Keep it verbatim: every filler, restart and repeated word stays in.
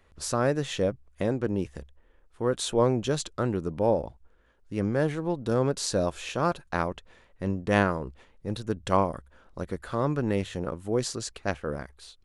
beside the ship and beneath it, for it swung just under the ball. The immeasurable dome itself shot out and down into the dark like a combination of voiceless cataracts.